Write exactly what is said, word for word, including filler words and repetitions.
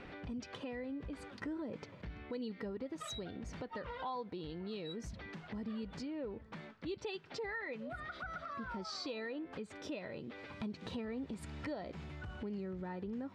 And caring is good. When you go to the swings, but they're all being used, what do you do? You take turns. Because sharing is caring, and caring is good when you're riding the